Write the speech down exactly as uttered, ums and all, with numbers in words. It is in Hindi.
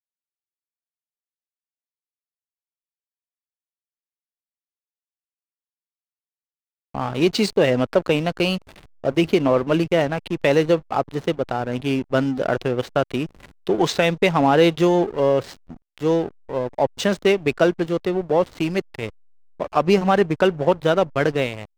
हाँ, ये चीज़ तो है मतलब कहीं न कहीं अ, देखिए नॉर्मली क्या है ना कि पहले जब आप जैसे बता रहे हैं कि बंद अर्थव्यवस्था थी, तो उस टाइम पे हमारे जो अ, स जो अ, ऑप्शंस थे, विकल्प जो थे वो बहुत सीमित थे और अभी हमारे विकल्प बहुत ज़्यादा बढ़ गए हैं।